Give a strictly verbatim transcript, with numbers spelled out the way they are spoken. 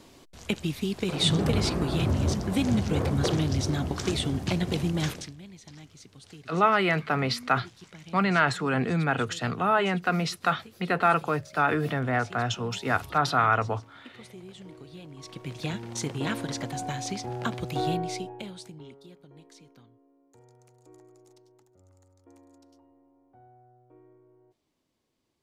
Επειδή οι περισσότερες οικογένειες δεν είναι προετοιμασμένες να αποκτήσουν ένα παιδί με αυξημένες ανάγκες υποστήριξης. Laajentamista, moninaisuuden ymmärryksen laajentamista, mitä tarkoittaa yhdenvertaisuus ja tasa-arvo. Υποστηρίζουν οικογένειες και παιδιά σε διάφορες καταστάσεις από τη γέννηση έως την ηλικία των έξι ετών.